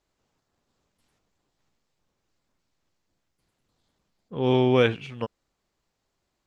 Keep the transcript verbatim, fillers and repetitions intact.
Oh ouais, je- non.